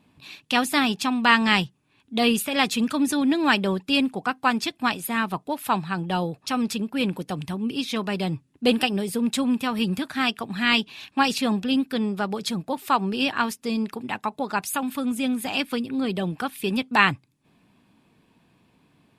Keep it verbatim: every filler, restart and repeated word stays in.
kéo dài trong ba ngày. Đây sẽ là chuyến công du nước ngoài đầu tiên của các quan chức ngoại giao và quốc phòng hàng đầu trong chính quyền của Tổng thống Mỹ Joe Biden. Bên cạnh nội dung chung theo hình thức hai cộng hai, Ngoại trưởng Blinken và Bộ trưởng Quốc phòng Mỹ Austin cũng đã có cuộc gặp song phương riêng rẽ với những người đồng cấp phía Nhật Bản.